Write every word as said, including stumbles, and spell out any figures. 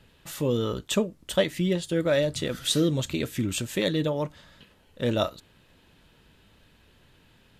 fået to, tre, fire stykker af jer til at sidde måske og filosofere lidt over det, eller